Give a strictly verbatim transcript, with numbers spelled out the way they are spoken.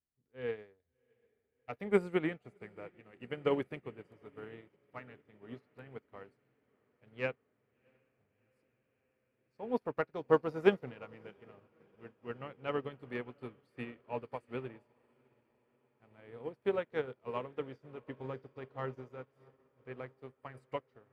uh, I think this is really interesting that, you know, even though we think of this as a very finite thing, we're used to playing with cards, and yet it's almost for practical purposes infinite. I mean, that, you know, we're, we're not never going to be able to see all the possibilities. And I always feel like a, a lot of the reason that people like to play cards is that they like to find structure.